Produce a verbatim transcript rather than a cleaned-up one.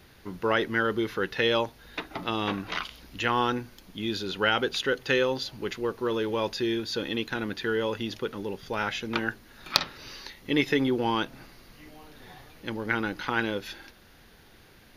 bright marabou for a tail. Um, John uses rabbit strip tails, which work really well too. So any kind of material, he's putting a little flash in there. Anything you want, and we're gonna kind of